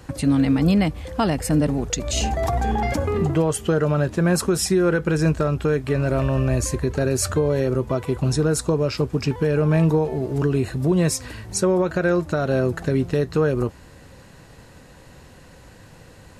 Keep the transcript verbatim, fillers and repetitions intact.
nacionalne manjine Aleksandar Vučić. Dosto Romane Temesco, reprezentanto je generalno sekretaresko Evropake konsilesko baš opučipe Romengo u Urlih Bunjes sa ovakarel tare aktiviteto Evropa.